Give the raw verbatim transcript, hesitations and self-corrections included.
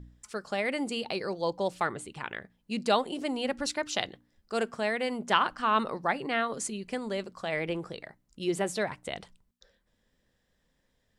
for Claritin D at your local pharmacy counter. You don't even need a prescription. Go to Claritin dot com right now so you can live Claritin Clear. Use as directed.